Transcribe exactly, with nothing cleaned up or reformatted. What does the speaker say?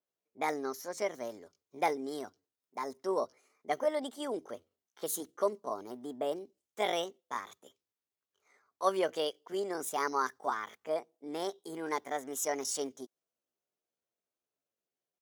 dal nostro cervello, dal mio, dal tuo, da quello di chiunque, che si compone di ben tre parti. Ovvio che qui non siamo a Quark né in una trasmissione scientifica.